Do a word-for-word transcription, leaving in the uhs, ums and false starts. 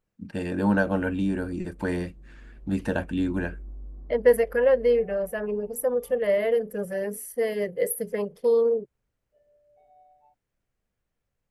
de, de una con los libros y después viste las películas. Empecé con los libros, a mí me gusta mucho leer, entonces eh, Stephen King